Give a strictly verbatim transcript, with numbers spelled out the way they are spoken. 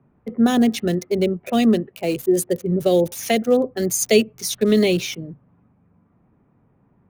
management in employment cases that involved federal and state discrimination.